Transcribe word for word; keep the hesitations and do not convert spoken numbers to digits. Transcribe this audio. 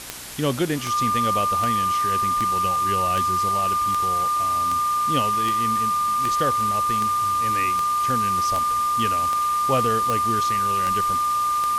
You know, a good interesting thing about the hunting industry, I think people don't realize, is a lot of people, um, you know, they, in, in, they start from nothing and they turn it into something, you know, whether, like we were saying earlier, on different